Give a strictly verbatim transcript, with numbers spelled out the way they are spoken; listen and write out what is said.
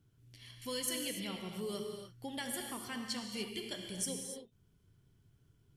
với doanh nghiệp nhỏ và vừa cũng đang rất khó khăn trong việc tiếp cận tín dụng.